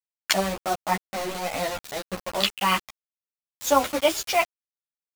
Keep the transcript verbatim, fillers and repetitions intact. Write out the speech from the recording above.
and we put bacteria and it goes back. So for this trick,